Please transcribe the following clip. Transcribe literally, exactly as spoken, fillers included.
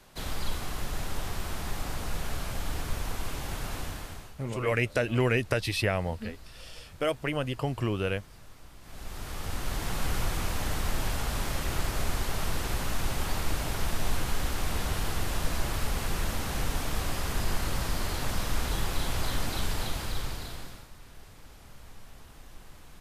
Sull'oretta, l'oretta ci siamo, ok. Però prima di concludere,